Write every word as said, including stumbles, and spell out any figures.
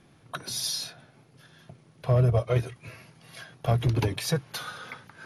です。パーレバーアイドル、パーキングブレーキセット。